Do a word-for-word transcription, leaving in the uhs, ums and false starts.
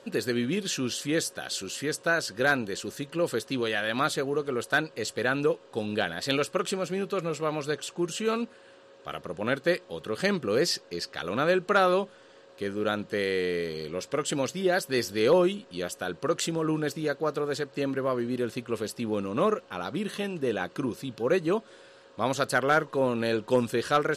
Antes de vivir sus fiestas, sus fiestas grandes, su ciclo festivo, y además seguro que lo están esperando con ganas. En los próximos minutos nos vamos de excursión para proponerte otro ejemplo. Es Escalona del Prado, que durante los próximos días, desde hoy y hasta el próximo lunes día cuatro de septiembre, va a vivir el ciclo festivo en honor a la Virgen de la Cruz, y por ello vamos a charlar con el concejal